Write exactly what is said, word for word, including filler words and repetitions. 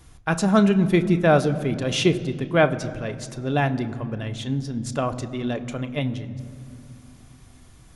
At one hundred fifty thousand feet, I shifted the gravity plates to the landing combinations and started the electronic engines.